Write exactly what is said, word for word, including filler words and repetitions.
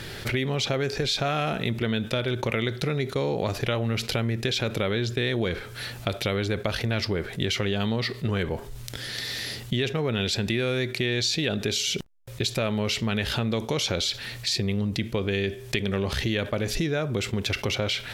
Recurrimos a veces a implementar el correo electrónico o hacer algunos trámites a través de web, a través de páginas web, y eso le llamamos nuevo. Y es nuevo en el sentido de que sí, antes estábamos manejando cosas sin ningún tipo de tecnología parecida, pues muchas cosas